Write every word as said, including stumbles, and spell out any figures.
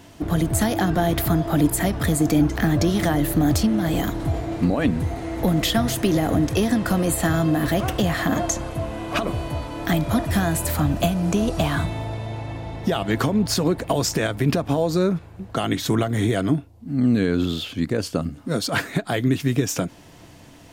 Polizeiarbeit von Polizeipräsident A D Ralf Martin Meyer. Moin. Und Schauspieler und Ehrenkommissar Marek Erhardt. Hallo. Ein Podcast vom N D R. Ja, willkommen zurück aus der Winterpause. Gar nicht so lange her, ne? Nee, es ist wie gestern. Ja, es ist eigentlich wie gestern.